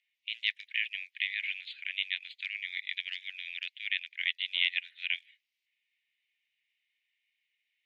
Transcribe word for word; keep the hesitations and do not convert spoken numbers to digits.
Индия по-прежнему привержена сохранению одностороннего и добровольного моратория на проведение ядерных взрывов.